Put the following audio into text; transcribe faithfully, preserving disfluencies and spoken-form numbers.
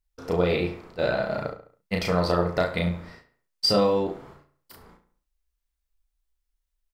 the way the internals are with ducking. So